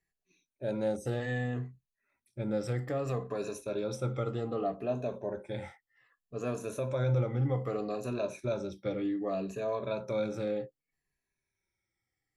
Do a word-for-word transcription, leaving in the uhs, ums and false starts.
En ese, en ese caso, pues estaría usted perdiendo la plata porque, o sea, usted está pagando lo mismo, pero no hace las clases, pero igual se ahorra todo ese,